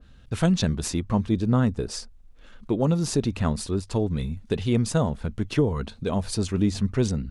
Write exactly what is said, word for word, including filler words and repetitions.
The French embassy promptly denied this, but one of the city councillors told me that he himself had procured the officer's release from prison.